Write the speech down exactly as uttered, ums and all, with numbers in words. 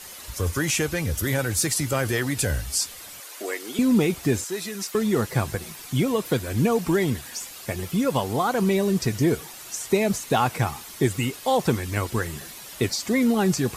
for free shipping and three sixty-five day returns. When you make decisions for your company, you look for the no-brainers. And if you have a lot of mailing to do, Stamps dot com is the ultimate no-brainer. It streamlines your